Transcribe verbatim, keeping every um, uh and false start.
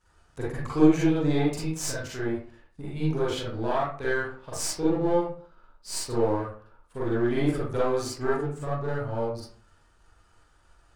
the conclusion of the eighteenth century, the English had locked their hospitable store for the relief of those driven from their homes